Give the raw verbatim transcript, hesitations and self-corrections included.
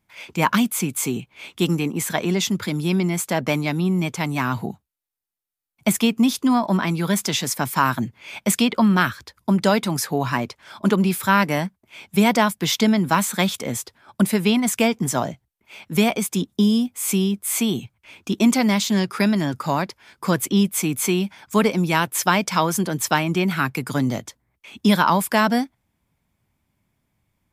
der I C C, gegen den israelischen Premierminister Benjamin Netanyahu. Es geht nicht nur um ein juristisches Verfahren, es geht um Macht, um Deutungshoheit und um die Frage, wer darf bestimmen, was Recht ist und für wen es gelten soll. Wer ist die I C C? Die International Criminal Court, kurz I C C, wurde im Jahr zweitausendzwei in Den Haag gegründet. Ihre Aufgabe?